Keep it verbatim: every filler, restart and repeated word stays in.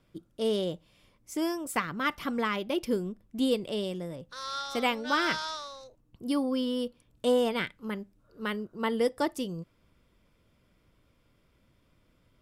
เอ ซึ่งสามารถทำลายได้ถึง ดี เอ็น เอ เลย oh, แสดงว่า ยู วี เอ น่ะมันมันมันลึกก็จริง